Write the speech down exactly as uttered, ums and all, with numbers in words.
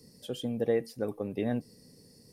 indrets del continent.